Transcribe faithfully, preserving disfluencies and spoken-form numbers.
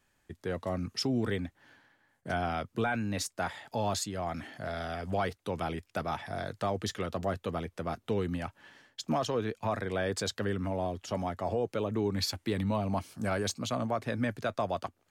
joka on suurin ää, lännestä Aasiaan ää, vaihtovälittävä ää, tai opiskelijoita vaihtovälittävä toimija. Sitten mä soitin Harrille ja itse asiassa kävin, me ollaan ollut samaan aikaan H P:lla duunissa, pieni maailma. Ja, ja sitten mä sanoin vaan, että hei, meidän pitää tavata.